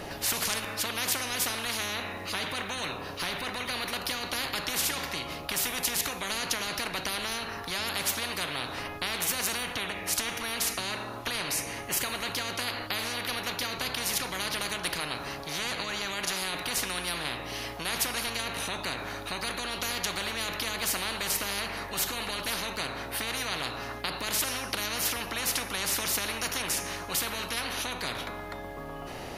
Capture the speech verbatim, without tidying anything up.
सो so next हमारे सामने है हाइपरबोल। हाइपरबोल का मतलब क्या होता है? अतिशयोक्ति, किसी भी चीज को बढ़ा चढ़ाकर बताना या एक्सप्लेन करना। एक्सैजरेटेड स्टेटमेंट्स और क्लेम्स, इसका मतलब क्या होता है? एक्सैजरेट का मतलब क्या होता है? किसी चीज को बढ़ा चढ़ाकर दिखाना। ये और ये वर्ड जो है आपके सिनोनियम है। नेक्स्ट वर्ड देखेंगे आप हॉकर। हॉकर कौन होता है? जो गली में आपके आगे सामान बेचता है उसको हम बोलते हैं हॉकर। फेरी वाला, a person who travels from place to place for selling the things, उसे बोलते हैं हम हॉकर।